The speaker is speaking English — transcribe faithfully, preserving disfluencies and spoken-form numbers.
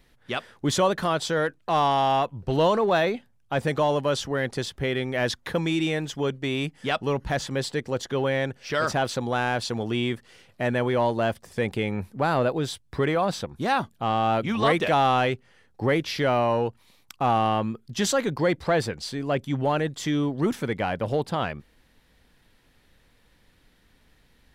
Yep. We saw the concert. Uh, blown away. I think all of us were anticipating, as comedians would be, yep. a little pessimistic. Let's go in, sure. let's have some laughs, and we'll leave. And then we all left thinking, wow, that was pretty awesome. Yeah. Uh, you loved it. Great guy, great show, um, just like a great presence. Like you wanted to root for the guy the whole time.